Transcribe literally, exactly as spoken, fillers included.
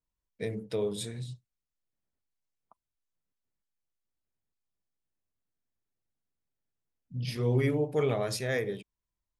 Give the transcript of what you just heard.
Entonces, yo vivo por la base aérea.